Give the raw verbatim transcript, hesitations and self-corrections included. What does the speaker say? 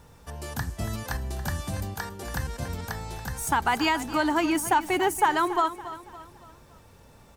سبدی از گلهای سفید سلام با